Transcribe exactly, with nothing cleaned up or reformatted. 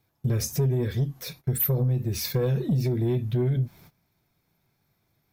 La stellérite peut former des sphères isolées de .